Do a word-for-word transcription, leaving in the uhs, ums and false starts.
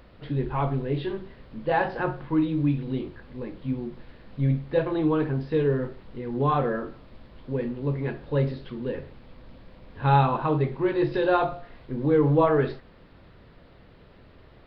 to the population, that's a pretty weak link. Like you, you definitely want to consider uh, water when looking at places to live. How how the grid is set up, where water is